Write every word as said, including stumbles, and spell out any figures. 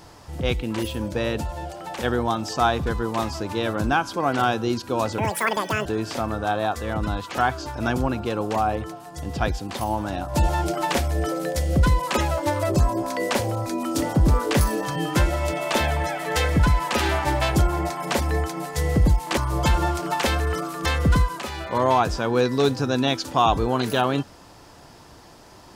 air-conditioned bed, everyone's safe, everyone's together, and that's what I know these guys are really excited about going to do some of that out there on those tracks, and they want to get away and take some time out. All right, so we're looking to the next part. We want to go in.